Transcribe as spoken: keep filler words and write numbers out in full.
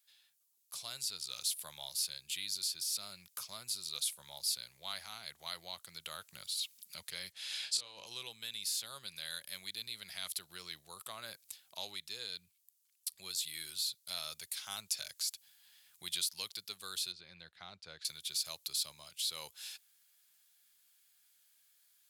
cleanses us from all sin. Jesus, his son, cleanses us from all sin. Why hide? Why walk in the darkness? Okay, so a little mini sermon there, and we didn't even have to really work on it. All we did was use uh, the context. We just looked at the verses in their context, and it just helped us so much. So